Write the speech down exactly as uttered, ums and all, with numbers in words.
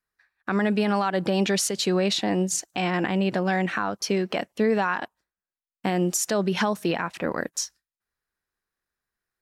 I'm going to be in a lot of dangerous situations, and I need to learn how to get through that and still be healthy afterwards.